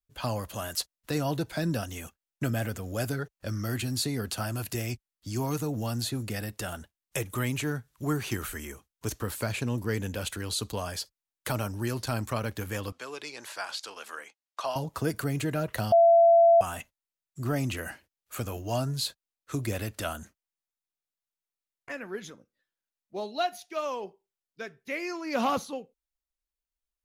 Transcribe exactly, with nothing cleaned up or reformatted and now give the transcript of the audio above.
Power plants, they all depend on you. No matter the weather, emergency, or time of day, you're the ones who get it done. At Grainger, we're here for you with professional-grade industrial supplies. Count on real-time product availability and fast delivery. Call, click Grainger dot com. Bye. Grainger, for the ones who get it done. And originally. Well, let's go. The Daily Hustle